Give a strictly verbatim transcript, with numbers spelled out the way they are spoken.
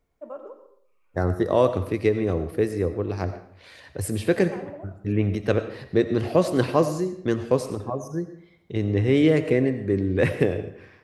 برضو. يعني في اه كان في كيمياء وفيزياء وكل حاجه، بس مش فاكر. بتعملها. الانجليزي طب، من من حسن حظي من حسن حظي ان هي كانت بال